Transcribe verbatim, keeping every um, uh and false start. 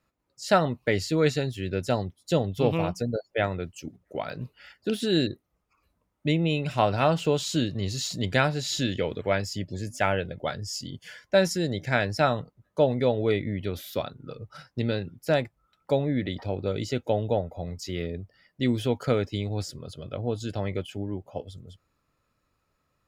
像北市卫生局的这样这种做法真的非常的主观，嗯、就是明明好，他要说是你是你跟他是室友的关系，不是家人的关系，但是你看像共用卫浴就算了，你们在公寓里头的一些公共空间，例如说客厅或什么什么的，或是同一个出入口什么什么，